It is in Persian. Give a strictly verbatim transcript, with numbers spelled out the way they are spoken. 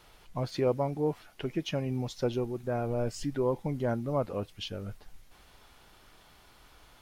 آسیابان گفت تو که چنین مستجاب الدعوه هستی دعا کن گندمت آج بشود.